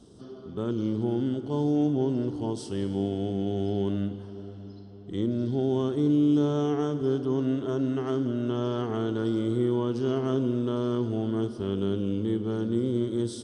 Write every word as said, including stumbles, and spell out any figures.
بل هم قوم خصمون إن هو إلا عبد أنعمنا عليه وجعلناه مثلا لبني إسرائيل